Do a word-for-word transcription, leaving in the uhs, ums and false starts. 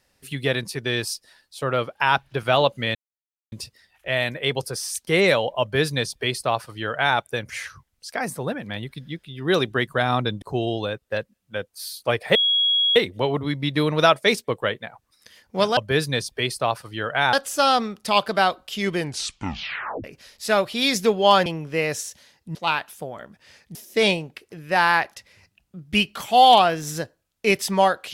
if you get into this sort of app development and able to scale a business based off of your app, then phew, sky's the limit, man. You could you could really break ground and cool that that that's like, hey, hey, what would we be doing without Facebook right now? Well, a business based off of your app. Let's um talk about Cuban. So he's the one in this platform. Think that because it's Mark